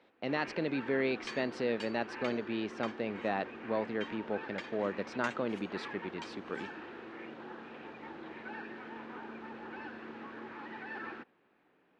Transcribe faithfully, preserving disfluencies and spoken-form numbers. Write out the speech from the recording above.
And that's going to be very expensive, and that's going to be something that wealthier people can afford. That's not going to be distributed super equally.